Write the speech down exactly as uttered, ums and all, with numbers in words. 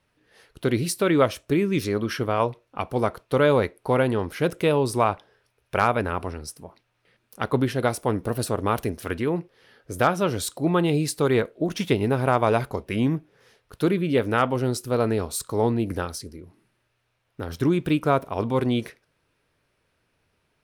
ktorý históriu až príliš zjednodušoval a podľa ktorého je koreňom všetkého zla práve náboženstvo. Ako by však aspoň profesor Martin tvrdil, zdá sa, že skúmanie histórie určite nenahráva ľahko tým, ktorí vidia v náboženstve len jeho sklony k násiliu. Náš druhý príklad a odborník